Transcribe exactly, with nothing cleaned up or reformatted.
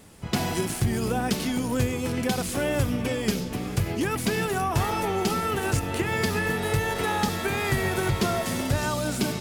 You feel like you ain't got a friend, babe. You feel your